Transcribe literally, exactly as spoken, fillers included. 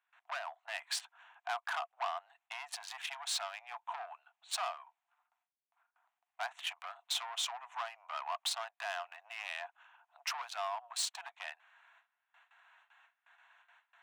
Well, next, our cut one is as if you were sowing your corn. So, Bathsheba saw a sort of rainbow upside down in the air, and Troy's arm was still again.